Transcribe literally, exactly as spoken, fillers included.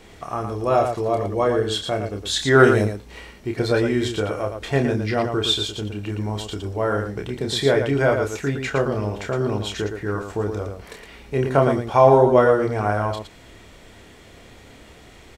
on the left, a lot of wires kind of obscuring it because I used a, a pin and jumper system to do most of the wiring. But you can see I do have a three terminal terminal strip here for the incoming power wiring, and I also